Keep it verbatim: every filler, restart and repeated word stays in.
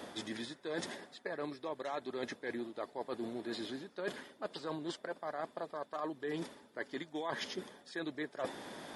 de visitantes. Esperamos dobrar durante o período da Copa do Mundo esses visitantes, mas precisamos nos preparar para tratá-lo bem, para que ele goste, sendo bem tratado.